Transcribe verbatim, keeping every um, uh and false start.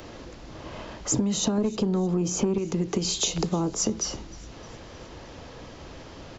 смешарики новые серии две тысячи двадцать